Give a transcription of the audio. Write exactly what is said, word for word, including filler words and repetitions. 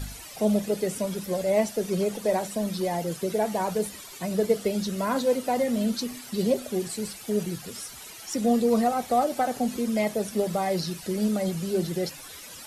como proteção de florestas e recuperação de áreas degradadas, ainda depende majoritariamente de recursos públicos. Segundo o relatório, para cumprir metas globais de clima e biodiversidade,